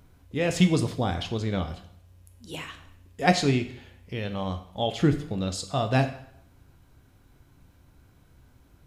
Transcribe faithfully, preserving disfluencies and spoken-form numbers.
Yes, he was the Flash, was he not? Yeah. Actually, in uh, all truthfulness, uh, that